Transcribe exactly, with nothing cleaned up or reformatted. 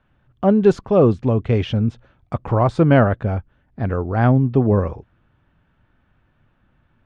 undisclosed locations across America and around the world.